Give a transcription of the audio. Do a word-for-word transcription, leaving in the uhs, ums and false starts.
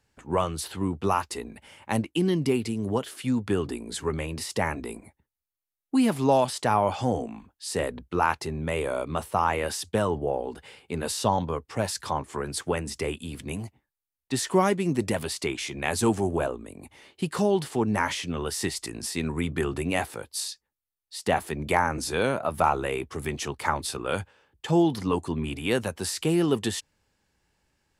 runs through Blatten and inundating what few buildings remained standing. "We have lost our home," said Blatten Mayor Matthias Bellwald in a somber press conference Wednesday evening. Describing the devastation as overwhelming, he called for national assistance in rebuilding efforts. Stefan Ganser, a Valais provincial councillor, told local media that the scale of destruction